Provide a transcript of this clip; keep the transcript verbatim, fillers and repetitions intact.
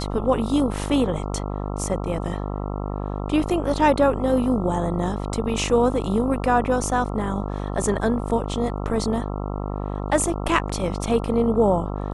but what you feel it," said the other. "Do you think that I don't know you well enough to be sure that you regard yourself now as an unfortunate prisoner? As a captive taken in war,